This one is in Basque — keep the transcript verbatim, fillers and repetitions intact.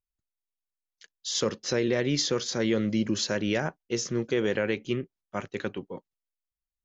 Sortzaileari zor zaion diru saria ez nuke berarekin partekatuko.